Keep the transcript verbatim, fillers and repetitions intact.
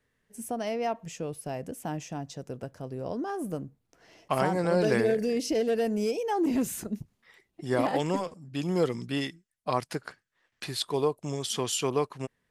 Sana ev yapmış olsaydı sen şu an çadırda kalıyor olmazdın. Sen Aynen orada öyle. gördüğün şeylere niye inanıyorsun? Ya Yani onu bilmiyorum, bir artık psikolog mu, sosyolog mu